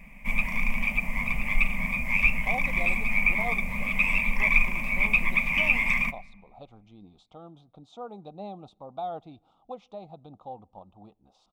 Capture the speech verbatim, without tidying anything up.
All the delegates, without exception, expressed themselves in the strongest possible heterogeneous terms concerning the nameless barbarity which they had been called upon to witness.